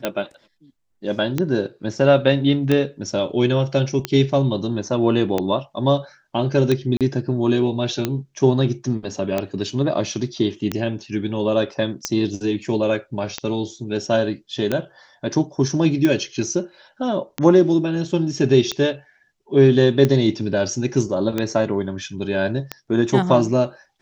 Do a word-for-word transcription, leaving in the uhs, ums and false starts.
Ya ben ya bence de mesela ben game'de mesela oynamaktan çok keyif almadım. Mesela voleybol var ama Ankara'daki milli takım voleybol maçlarının çoğuna gittim mesela bir arkadaşımla ve aşırı keyifliydi. Hem tribün olarak hem seyir zevki olarak maçlar olsun vesaire şeyler. Ya çok hoşuma gidiyor açıkçası. Ha, voleybolu ben en son lisede işte öyle beden eğitimi dersinde kızlarla vesaire oynamışımdır yani. Böyle çok Aha. fazla